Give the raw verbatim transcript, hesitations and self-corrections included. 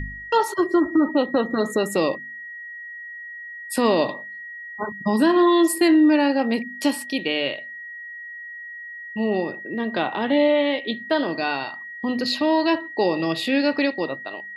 そうそうそうそうそうそうそうそう。そう。あ野沢温泉村がめっちゃ好きで、もうなんかあれ行ったのが、本当小学校の修学旅行だったの。